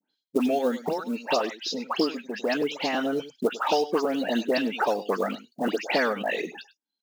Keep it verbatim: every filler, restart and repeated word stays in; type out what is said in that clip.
The more important types included the demi-canon, the culverin and demi-culverin, and the paramade.